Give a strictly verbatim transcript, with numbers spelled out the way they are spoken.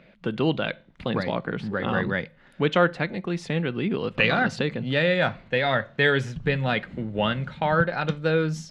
the dual deck planeswalkers. Right, right, um, right, right. Which are technically standard legal, if they I'm not are. mistaken. Yeah, yeah, yeah. They are. There's been like one card out of those